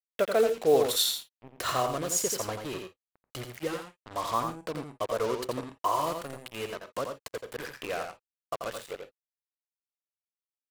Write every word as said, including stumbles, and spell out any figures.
Obstacle course धावनस्य समये दिव्या महान्तम् अवरोधम् आतङ्केन बद्धदृष्ट्या अपश्यत्।